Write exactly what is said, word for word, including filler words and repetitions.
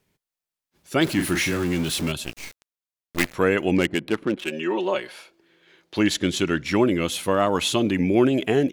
Thank you for sharing in this message. We pray it will make a difference in your life. Please consider joining us for our Sunday morning and